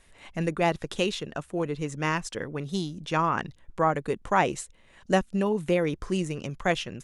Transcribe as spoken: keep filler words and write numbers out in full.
and the gratification afforded his master when he, John, brought a good price, left no very pleasing impressions